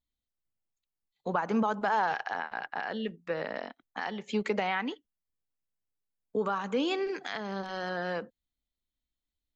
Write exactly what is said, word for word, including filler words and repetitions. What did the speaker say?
وبعدين بقعد بقى أ- اقلب اقلب فيه كده يعني. وبعدين آه